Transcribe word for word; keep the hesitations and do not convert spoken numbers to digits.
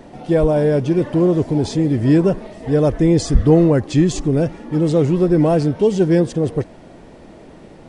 que ela é a diretora do Comecinho de Vida e ela tem esse dom artístico, né? E nos ajuda demais em todos os eventos que nós participamos.